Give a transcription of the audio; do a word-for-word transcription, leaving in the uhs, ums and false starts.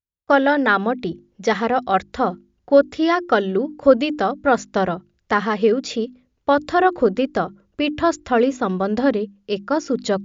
କଲ ନାମଟି ଯାହାର ଅର୍ଥ କୋଥିଆ କଲ୍ଲୁ ଖୋଦିତ ପ୍ରସ୍ତର, ତାହା ହେଉଛି ପଥର ଖୋଦିତ ପୀଠସ୍ଥଳୀ ସମ୍ବନ୍ଧରେ ଏକ ସୂଚକ।